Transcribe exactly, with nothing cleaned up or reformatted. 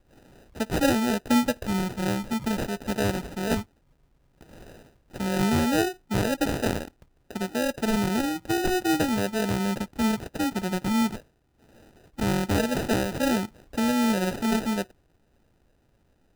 덕분에 편집하면서 한 클래스 가져왔어요. 다음에는 말해봤어요. 그리고 드라마는 텔레비전 내부라는 작품을 추천드리려고 합니다. 어, 말해봤어요는 텔레비전 내부